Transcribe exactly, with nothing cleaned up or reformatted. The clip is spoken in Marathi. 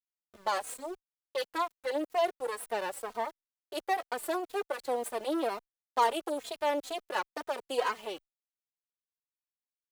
बासू एका फिल्मफेअर पुरस्कारासह इतर असंख्य प्रशंसनीय पारितोषिकांची प्राप्तकर्ती आहे.